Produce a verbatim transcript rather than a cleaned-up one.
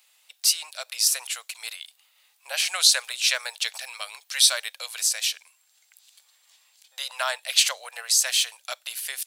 eighteenth of the Central Committee. National Assembly Chairman Trần Thanh Mẫn presided over the session. The ninth extraordinary session of the fifth